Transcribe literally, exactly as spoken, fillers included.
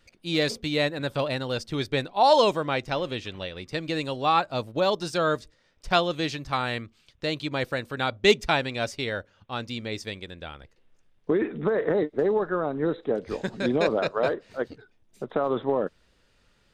E S P N N F L analyst who has been all over my television lately. Tim getting a lot of well-deserved television time. Thank you, my friend, for not big-timing us here on D. Mace, Vingan, and Donick. We, they, hey, they work around your schedule. You know that, right? Like, that's how this works.